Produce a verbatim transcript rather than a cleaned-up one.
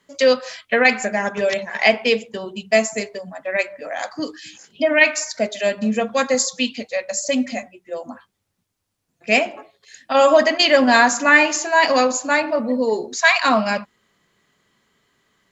to direct zagabio active to the passive to my direct bioraku direct schedule the reported speaker the sink can be bioma okay or what the needle slide slide or slide mabu sign on